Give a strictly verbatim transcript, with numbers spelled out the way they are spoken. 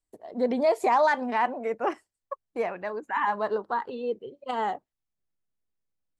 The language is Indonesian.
jadinya sialan kan gitu. Ya udah usaha buat lupain, iya.